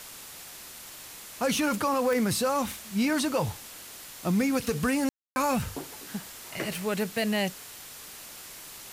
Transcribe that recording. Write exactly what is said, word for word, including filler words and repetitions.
I should have gone away myself, years ago. And me with the brains I have. It would have been a